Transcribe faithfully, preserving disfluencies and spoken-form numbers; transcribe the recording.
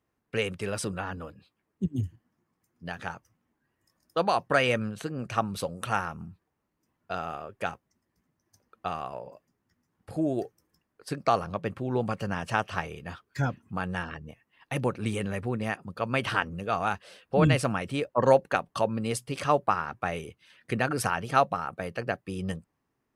เปรมติลสุรานนท์นะครับระบอบเปรมซึ่งทำสงครามเอ่อกับเอ่อผู้ซึ่งตอนหลังก็เป็นผู้ร่วมพัฒนาชาติไทยนะครับมานานเนี่ยไอ้บทเรียนอะไรพวกนี้มันก็ไม่ทันนึกออกว่าเพราะว่าในสมัยที่รบกับคอมมิวนิสต์ที่เข้าป่าไปคือนักศึกษาที่เข้าป่าไปตั้งแต่ปีหนึ่ง